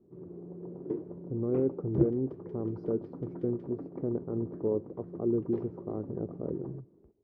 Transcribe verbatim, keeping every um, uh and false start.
Der neue Konvent kann selbstverständlich keine Antwort auf alle diese Fragen erteilen.